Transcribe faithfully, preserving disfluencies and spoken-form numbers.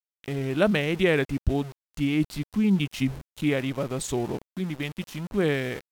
e la media era tipo dieci quindici chi arriva da solo, quindi venticinque